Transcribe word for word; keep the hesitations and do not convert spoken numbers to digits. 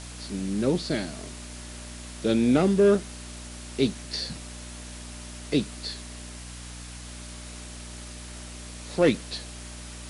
It's no sound. The number eight. Eight. Freight.